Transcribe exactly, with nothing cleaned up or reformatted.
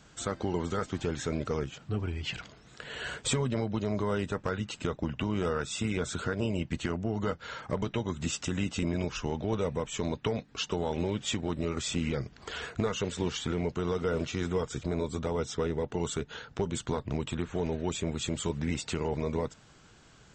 Сокуров. Здравствуйте, Александр Николаевич. Добрый вечер. Сегодня мы будем говорить о политике, о культуре, о России, о сохранении Петербурга, об итогах десятилетий минувшего года, обо всем о том, что волнует сегодня россиян. Нашим слушателям мы предлагаем через двадцать минут задавать свои вопросы по бесплатному телефону восемь восемьсот двести ровно двадцать.